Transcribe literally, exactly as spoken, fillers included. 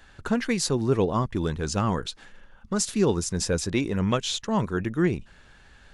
A country so little opulent as ours must feel this necessity in a much stronger degree.